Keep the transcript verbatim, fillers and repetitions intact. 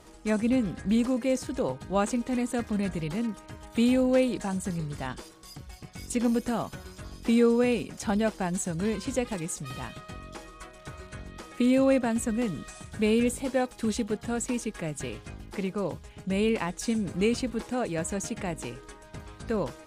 여기는 미국의 수도 워싱턴에서 보내드리는 브이오에이 방송입니다. 지금부터 브이오에이 저녁 방송을 시작하겠습니다. 브이오에이 방송은 매일 새벽 두 시부터 세 시까지, 그리고 매일 아침 네 시부터 여섯 시까지, 또